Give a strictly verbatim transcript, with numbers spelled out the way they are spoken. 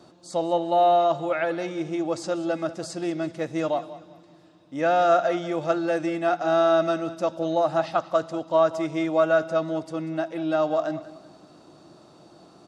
صلى الله عليه وسلم تسليما كثيرا. يا أيها الذين آمنوا اتقوا الله حق تقاته ولا تموتن إلا وأنتم